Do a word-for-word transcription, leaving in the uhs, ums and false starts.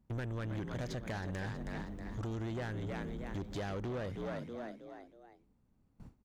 มันวันหยุดราชการนะรู้หรือยังหยุดยาวด้วย